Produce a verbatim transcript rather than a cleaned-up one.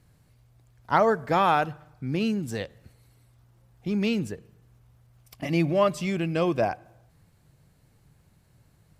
Our God means it. He means it. And He wants you to know that.